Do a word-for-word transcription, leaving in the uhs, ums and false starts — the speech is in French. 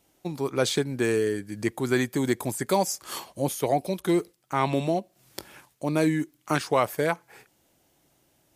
la chaîne des, des, des causalités ou des conséquences, on se rend compte qu'à un moment, on a eu un choix à faire